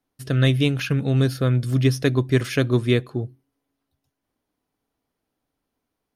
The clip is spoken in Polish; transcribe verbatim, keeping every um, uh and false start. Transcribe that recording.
Jestem największym umysłem dwudziestego pierwszego wieku.